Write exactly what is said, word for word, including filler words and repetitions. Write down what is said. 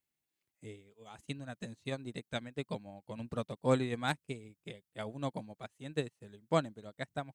eh, haciendo una atención directamente como con un protocolo y demás que, que, que a uno como paciente se lo impone, pero acá estamos